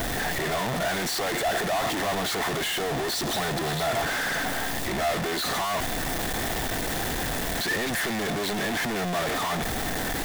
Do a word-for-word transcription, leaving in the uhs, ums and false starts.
You know, and it's like I could occupy myself with a show, but what's the point of doing that? You know, there's con- It's infinite, there's an infinite amount of content